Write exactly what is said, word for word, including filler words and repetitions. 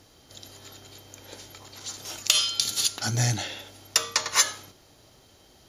And then